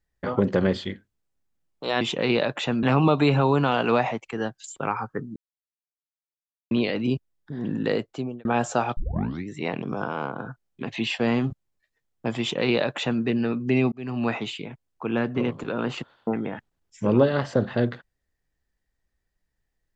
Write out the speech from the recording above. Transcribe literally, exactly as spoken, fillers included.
وانت ماشي. يعني مش اي اكشن، هما بيهونوا على الواحد كده في الصراحه في النيئه دي. التيم اللي معايا صاحب كويس يعني، ما ما فيش فاهم، ما فيش اي اكشن بين بيني وبينهم وحش يعني، كلها الدنيا بتبقى ماشيه تمام يعني الصراحه. والله احسن حاجة.